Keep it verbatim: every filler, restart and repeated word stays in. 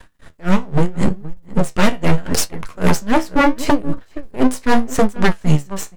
You know, women, in spite of their nice good clothes, nice one too, good, strong, sensible faces.